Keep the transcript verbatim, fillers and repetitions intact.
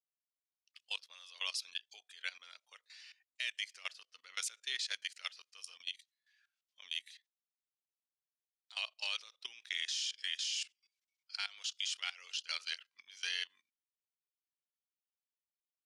ott van az, ahol azt mondja, hogy oké, okay, rendben, akkor eddig tartott a bevezetés, eddig tartott az, amíg, amíg altattunk, és, és álmos kisváros, de azért, azért